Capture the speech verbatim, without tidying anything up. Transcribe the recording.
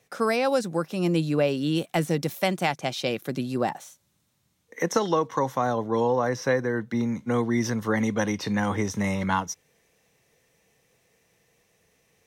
Correa was working in the U A E as a defense attaché for the U S. It's a low-profile role, I say. There'd be no reason for anybody to know his name outside.